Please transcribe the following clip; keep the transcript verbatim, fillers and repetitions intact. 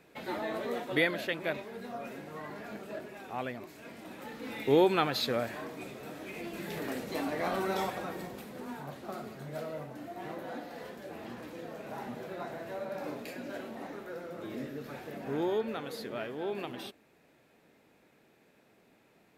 భీమశంకర్ ఆలయం. ఓం నమః శివాయ. ఓం నమః శివాయ. ఓం నమః శివాయ.